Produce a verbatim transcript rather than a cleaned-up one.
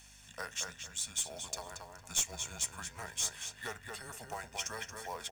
actually use this all the time. This one is pretty nice. You gotta be careful buying these dragonflies.